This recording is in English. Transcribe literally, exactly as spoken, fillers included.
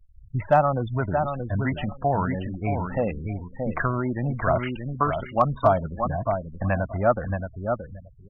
He sat on his withers, and reaching forward as he ate hay, he curried and he brushed, first at one side of his neck, and then at the other, and then at the other.